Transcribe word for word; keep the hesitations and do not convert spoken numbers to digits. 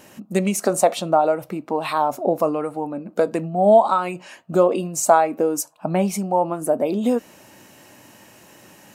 the misconception that a lot of people have of a lot of women. But the more I go inside those amazing moments that they look